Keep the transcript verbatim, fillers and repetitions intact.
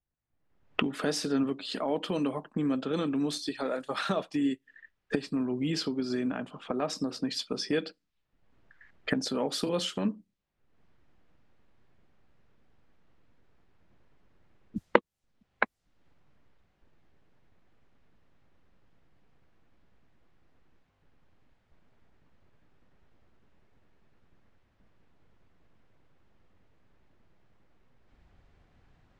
Du fährst ja dann wirklich Auto und da hockt niemand drin und du musst dich halt einfach auf die Technologie so gesehen einfach verlassen, dass nichts passiert. Kennst du auch sowas schon?